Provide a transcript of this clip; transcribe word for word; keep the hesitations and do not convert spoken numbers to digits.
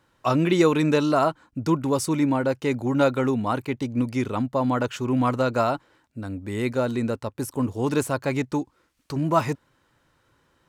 ಅಂಗ್ಡಿಯವ್ರಿಂದೆಲ್ಲ ದುಡ್ಡ್ ವಸೂಲಿ ಮಾಡಕ್ಕೆ ಗೂಂಡಾಗಳು ಮಾರ್ಕೆಟ್ಟಿಗ್ ನುಗ್ಗಿ ರಂಪ ಮಾಡಕ್ ಶುರು ಮಾಡ್ದಾಗ ನಂಗ್ ಬೇಗ ಅಲ್ಲಿಂದ ತಪ್ಪಿಸ್ಕೊಂಡ್ ಹೋದ್ರೆ ಸಾಕಾಗಿತ್ತು, ತುಂಬಾ ಹೆದ್ರಿಕೆ ಆಗೋಯ್ತು.